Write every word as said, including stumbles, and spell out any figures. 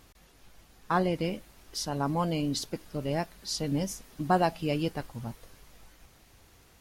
Halere, Salamone inspektoreak, senez, badaki haietako bat.